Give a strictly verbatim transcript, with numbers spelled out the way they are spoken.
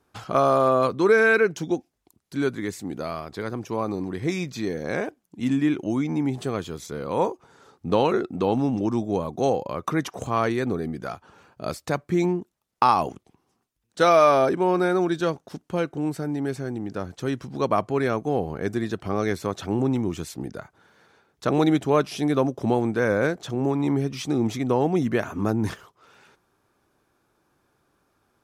아, 노래를 두 곡 들려드리겠습니다. 제가 참 좋아하는 우리 헤이지의 일일오이 님이 신청하셨어요. 널 너무 모르고 하고 크레이지 콰이의 노래입니다. 아, Stepping Out. 자, 이번에는 우리 저 구팔공사 님의 사연입니다. 저희 부부가 맞벌이하고 애들이 이제 방학에서 장모님이 오셨습니다. 장모님이 도와주시는 게 너무 고마운데 장모님이 해주시는 음식이 너무 입에 안 맞네요.